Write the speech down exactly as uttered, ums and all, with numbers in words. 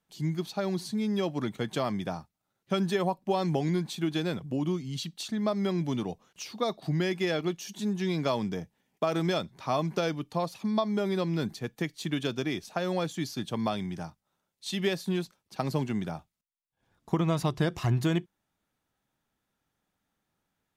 긴급 사용 승인 여부를 결정합니다. 현재 확보한 먹는 치료제는 모두 이십칠만 명분으로 추가 구매 계약을 추진 중인 가운데 빠르면 다음 달부터 삼만 명이 넘는 재택 치료자들이 사용할 수 있을 전망입니다. 씨비에스 뉴스 장성주입니다. 코로나 사태에 반전이